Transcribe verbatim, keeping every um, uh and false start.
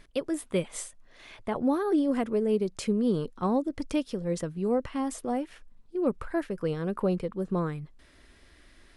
It was this, that while you had related to me all the particulars of your past life, you were perfectly unacquainted with mine.